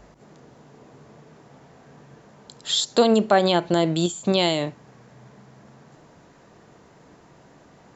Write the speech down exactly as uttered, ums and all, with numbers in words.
что непонятно объясняю